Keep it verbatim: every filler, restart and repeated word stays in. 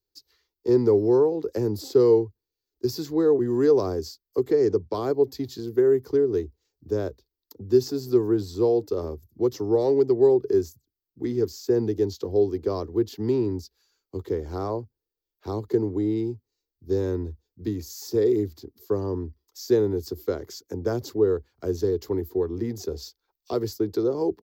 in the world. And so this is where we realize, okay, the Bible teaches very clearly that this is the result of what's wrong with the world is we have sinned against a holy God, which means, okay, how, how can we then be saved from sin and its effects? And that's where Isaiah twenty-four leads us, obviously, to the hope